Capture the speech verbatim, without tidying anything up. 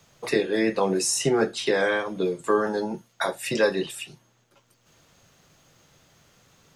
Enterré dans le cimetière de Vernon à Philadelphie.